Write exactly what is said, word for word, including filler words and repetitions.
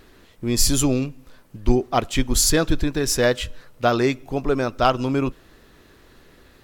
e o inciso um do artigo cento e trinta e sete da Lei Complementar número